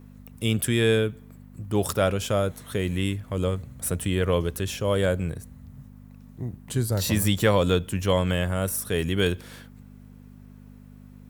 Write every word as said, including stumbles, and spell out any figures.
این توی دخترها شاید خیلی حالا مثلا توی رابطه شاید چیز چیزی که حالا تو جامعه هست خیلی به